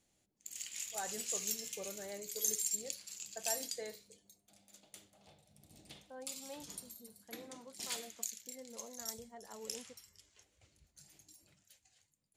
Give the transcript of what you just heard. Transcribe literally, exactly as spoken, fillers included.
وقاعدين طالبين من الكورونا يعني شغل كتير، فتعالي نسافر. طيب ماشي، خلينا نبص على التفاصيل اللي قلنا عليها الاول. انت